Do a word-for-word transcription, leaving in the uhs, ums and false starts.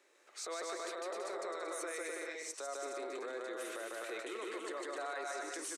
So I could turn to her and say, stop eating bread, you fat pig. Look at your eyes, you just